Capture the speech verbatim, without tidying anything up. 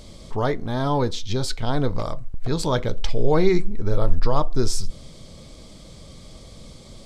Right now, it's just kind of a, feels like a toy that I've dropped this